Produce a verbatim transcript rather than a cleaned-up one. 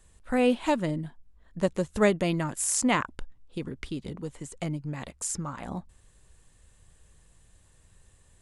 "Pray heaven that the thread may not snap," he repeated with his enigmatic smile.